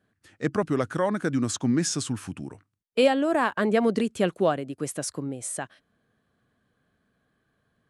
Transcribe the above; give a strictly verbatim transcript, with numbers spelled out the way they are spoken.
È proprio la cronaca di una scommessa sul futuro. E allora andiamo dritti al cuore di questa scommessa.